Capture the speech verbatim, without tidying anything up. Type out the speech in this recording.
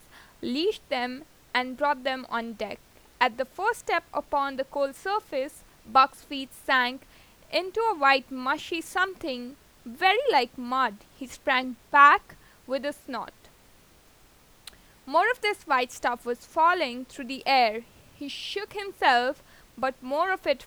leashed them, and brought them on deck. At the first step upon the cold surface, Buck's feet sank into a white mushy something very like mud. He sprang back with a snort. More of this white stuff was falling through the air. He shook himself, but more of it